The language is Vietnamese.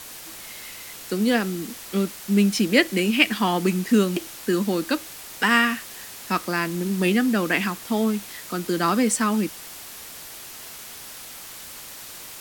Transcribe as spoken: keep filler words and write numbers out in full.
Giống như là mình chỉ biết đến hẹn hò bình thường từ hồi cấp ba hoặc là mấy năm đầu đại học thôi. Còn từ đó về sau thì